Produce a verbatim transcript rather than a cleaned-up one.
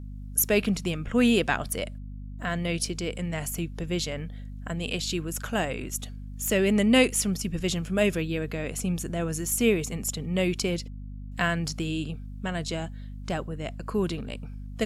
spoken to the employee about it and noted it in their supervision, and the issue was closed. So in the notes from supervision from over a year ago, it seems that there was a serious incident noted and the manager dealt with it accordingly. The